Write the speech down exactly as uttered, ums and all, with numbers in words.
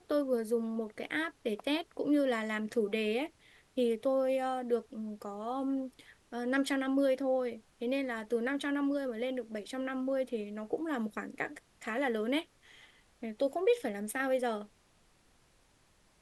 tôi vừa dùng một cái app để test cũng như là làm thử đề ấy, thì tôi ờ, được có uh, năm trăm năm mươi thôi. Thế nên là từ năm trăm năm mươi mà lên được bảy trăm năm mươi thì nó cũng là một khoản cả khá là lớn ấy. Tôi không biết phải làm sao bây giờ.